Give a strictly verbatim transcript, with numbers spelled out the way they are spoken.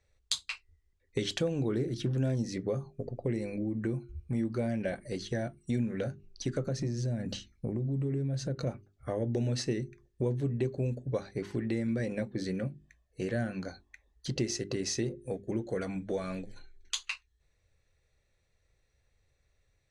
Ekitongole ekivunaanyizibwa okukola enguudo mu Uganda ekya UNRA kikakasizza nti oluguudo lw'e Masaka awa Bomose wavudde ku nkuba efudde emba ennaku zino era nga kiteeseteese okulukola mu bwangu.